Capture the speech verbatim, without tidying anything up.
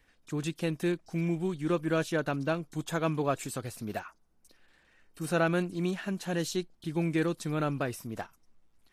조지 켄트 국무부 유럽-유라시아 담당 부차관보가 출석했습니다. 두 사람은 이미 한 차례씩 비공개로 증언한 바 있습니다.